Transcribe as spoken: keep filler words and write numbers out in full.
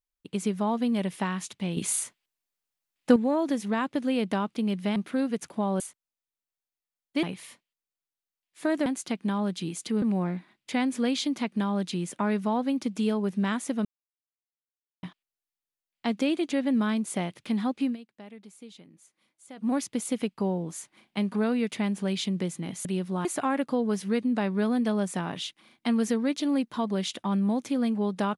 is evolving at a fast pace. The world is rapidly adopting advanced to improve its quality of life. Further advanced technologies to more translation technologies are evolving to deal with massive amounts. A data-driven mindset can help you make better decisions, set more specific goals, and grow your translation business. This article was written by Ryland Elazaj and was originally published on multilingual dot